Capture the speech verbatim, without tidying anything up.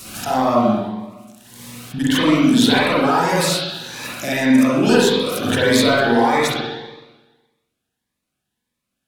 um, between Zacharias and Elizabeth. Okay, Zacharias